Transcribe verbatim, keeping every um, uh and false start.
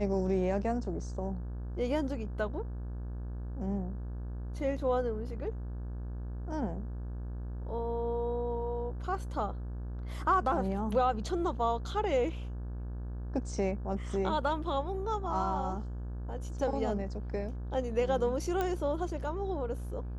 이거 우리 이야기한 적 있어. 얘기한 적이 있다고? 응. 제일 좋아하는 음식을? 응. 어... 파스타. 아, 나 아니야. 뭐야, 미쳤나봐. 카레. 그치, 맞지. 아, 난 바본가 봐. 아, 아, 진짜 미안. 서운하네, 조금. 아니, 내가 음. 너무 싫어해서 사실 까먹어버렸어.